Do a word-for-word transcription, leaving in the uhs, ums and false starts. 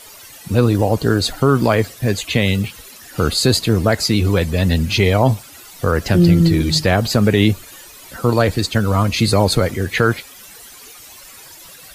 Lily Walters, her life has changed. Her sister, Lexi, who had been in jail for attempting mm. to stab somebody, her life has turned around. She's also at your church.